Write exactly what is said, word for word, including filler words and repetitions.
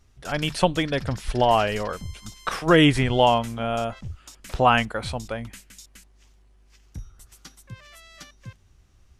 I need something that can fly, or crazy long uh, plank or something.